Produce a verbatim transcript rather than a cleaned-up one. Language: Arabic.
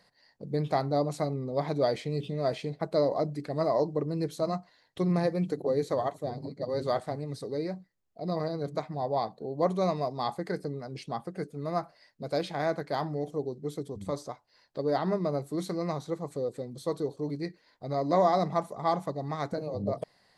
بنت عندها مثلا واحد وعشرين اتنين وعشرين، حتى لو قدي كمان او اكبر مني بسنه، طول ما هي بنت كويسه وعارفه يعني ايه جواز وعارفه يعني ايه مسؤوليه، انا وهي نرتاح مع بعض. وبرضه انا مع مع فكره ان مش مع فكره ان انا ما تعيش حياتك يا عم واخرج واتبسط واتفسح. طب يا عم، ما انا الفلوس اللي انا هصرفها في في انبساطي وخروجي دي، انا الله اعلم هعرف هعرف اجمعها تاني ولا لا.